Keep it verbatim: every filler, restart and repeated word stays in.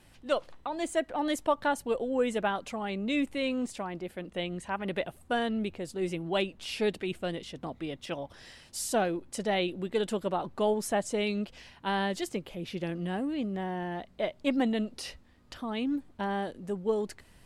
Look, on this on this podcast, we're always about trying new things, trying different things, having a bit of fun, because losing weight should be fun. It should not be a chore. So today we're going to talk about goal setting, uh, just in case you don't know, in uh, imminent time, uh, the World